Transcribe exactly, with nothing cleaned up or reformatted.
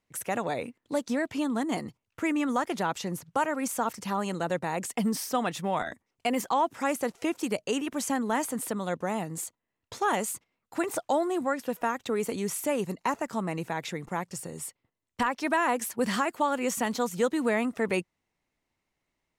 getaway, like European linen, premium luggage options, buttery soft Italian leather bags, and so much more. And is all priced at fifty to eighty percent less than similar brands. Plus, Quince only works with factories that use safe and ethical manufacturing practices. Pack your bags with high-quality essentials you'll be wearing for vacation.